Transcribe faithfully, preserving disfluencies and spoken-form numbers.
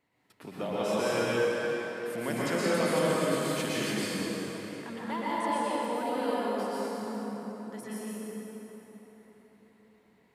Подава се... В момента тя се това